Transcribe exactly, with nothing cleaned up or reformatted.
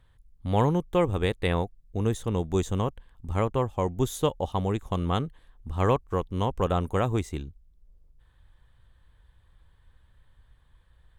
মৰণোত্তৰভাৱে তেওঁক ঊনৈশ নব্বৈ চনত ভাৰতৰ সৰ্বোচ্চ অসামৰিক সন্মান ভাৰত ৰত্ন প্ৰদান কৰা হৈছিল।